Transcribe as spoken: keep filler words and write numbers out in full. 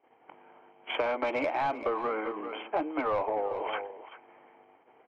So many amber rooms and mirror halls.